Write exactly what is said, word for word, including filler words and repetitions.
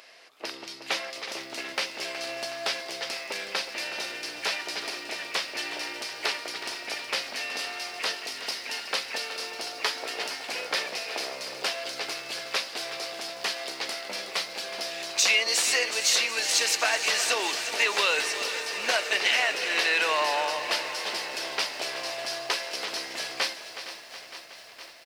Jenny said when she was just five years old, there was nothing happening at all.